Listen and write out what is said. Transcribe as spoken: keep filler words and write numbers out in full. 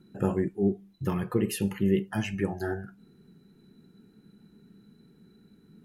apparu au dans la collection privée Ashburnham.